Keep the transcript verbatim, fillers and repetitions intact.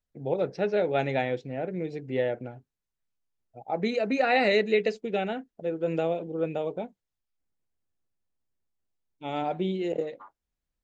बहुत अच्छा अच्छा गाने गाए हैं उसने यार, म्यूजिक दिया है अपना। अभी अभी आया है लेटेस्ट कोई गाना अरे रंधावा, गुरु रंधावा का। हाँ अभी